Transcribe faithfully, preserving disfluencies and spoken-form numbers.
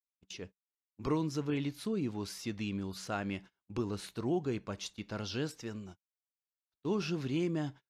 Бронзовое лицо его с седыми усами было строго и почти торжественно. В то же время